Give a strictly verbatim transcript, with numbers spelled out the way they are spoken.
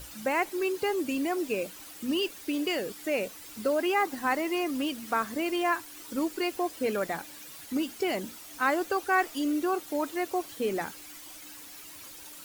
Badminton दिनम गे meet पिंड से दरिया धारे रे मीट बाहरे रेया रूप रे को खेलोडा मिटन आयतकार इंडोर कोर्ट रे को खेला।